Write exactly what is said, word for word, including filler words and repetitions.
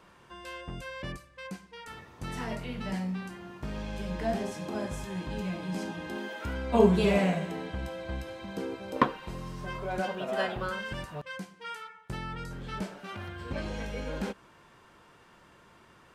在日本，点歌的习惯是一人一首。哦耶！お水があります。